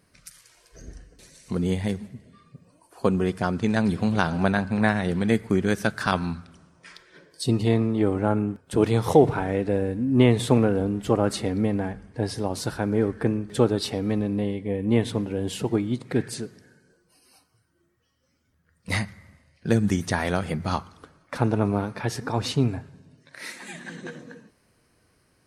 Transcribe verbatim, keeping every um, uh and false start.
วันนี้ให้คนบริกรรมที่นั่งอยู่ข้างหลังมานั่งข้างหน้ายังไม่ได้คุยด้วยสักคำ今天有让昨天后排的念诵的人坐到前面来，但是老师还没有跟坐在前面的那个念诵的人说过一个字。เริ่มดีใจแล้วเห็นเปล่า看到了吗？开始高兴了。